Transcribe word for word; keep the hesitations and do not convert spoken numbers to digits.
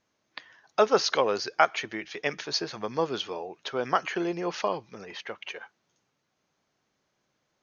Other scholars attribute the emphasis of a mother's role to her matrilineal family structure.